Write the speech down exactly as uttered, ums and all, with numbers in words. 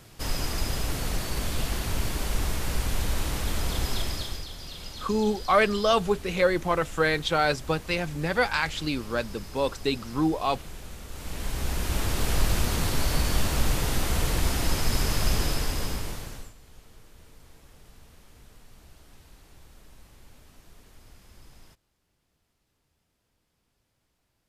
who are in love with the Harry Potter franchise, but they have never actually read the books. They grew up